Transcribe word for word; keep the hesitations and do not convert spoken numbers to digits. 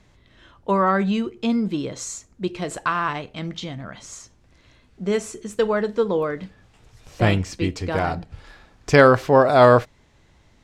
Or are you envious because I am generous? This is the word of the Lord. Thanks, Thanks be to God. God. Tara, for our